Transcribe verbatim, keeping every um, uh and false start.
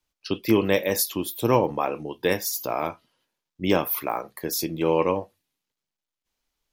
Ĉu tio ne estus tro malmodesta miaflanke, sinjoro?